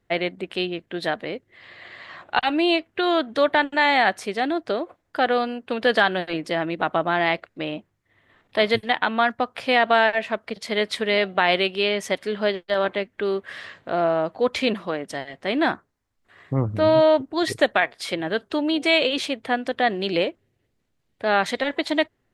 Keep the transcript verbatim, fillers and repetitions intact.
বাইরের দিকেই একটু যাবে। আমি একটু দোটানায় আছি জানো তো, কারণ তুমি তো জানোই যে আমি বাবা মার এক মেয়ে। তাই জন্য আমার পক্ষে আবার সবকিছু ছেড়ে ছুড়ে বাইরে গিয়ে সেটেল হয়ে যাওয়াটা একটু আহ, কঠিন হয়ে যায়, তাই না? হুম তো হুম। বুঝতে পারছি না, তো তুমি যে এই সিদ্ধান্তটা নিলে, তা সেটার পেছনে